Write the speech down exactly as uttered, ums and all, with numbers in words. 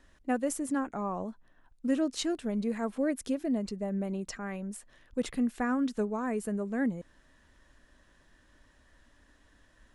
Now this is not all. Little children do have words given unto them many times, which confound the wise and the learned.